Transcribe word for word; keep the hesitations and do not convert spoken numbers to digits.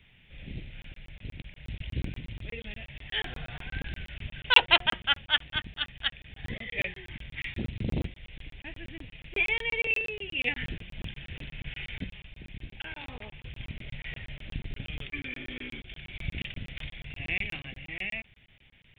Wait a minute. Okay. This is insanity. Oh. Hang on, hang